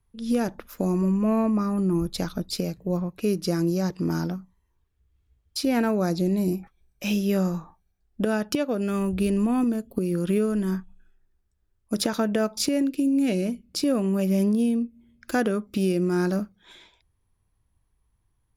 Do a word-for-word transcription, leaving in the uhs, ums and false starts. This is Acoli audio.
Yat fuomo mo ma onongo ocako cek woko ki ijang yat malo ci en owaco ni eyo do atyeko nongo gin mo me kweyo ryona ocako dok cen ki nge ci ongweco anyim ka dong opye malo.